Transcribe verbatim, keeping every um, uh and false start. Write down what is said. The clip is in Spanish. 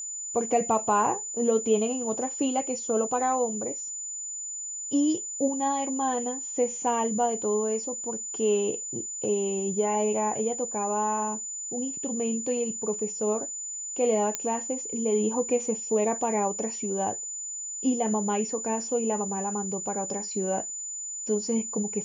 porque al papá lo tienen en otra fila que es solo para hombres y una hermana se salva de todo eso porque eh, ella era, ella tocaba un instrumento y el profesor que le daba clases le dijo que se fuera para otra ciudad y la mamá hizo caso y la mamá la mandó para otra ciudad. Entonces, como que